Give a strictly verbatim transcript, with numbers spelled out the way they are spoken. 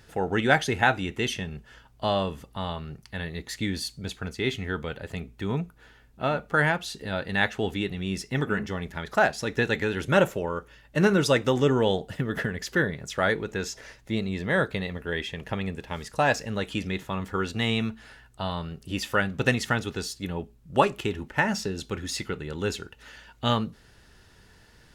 for where you actually have the addition of, um, and excuse mispronunciation here, but I think Duong, uh, perhaps, uh, an actual Vietnamese immigrant joining Tommy's class. Like, like there's metaphor, and then there's like the literal immigrant experience, right? With this Vietnamese American immigration coming into Tommy's class, and like he's made fun of for his name. Um, he's friend, but then he's friends with this, you know, white kid who passes, but who's secretly a lizard. Um,